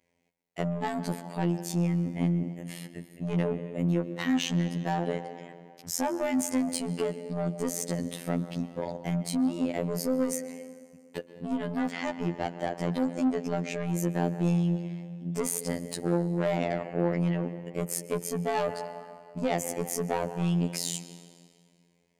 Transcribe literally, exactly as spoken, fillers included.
amount of quality and, and you know, and you're passionate about it, some brands tend to get more distant from people. And to me, I was always, you know, not happy about that. I don't think that luxury is about being distant or rare, or, you know, it's it's about, yes, it's about being extreme.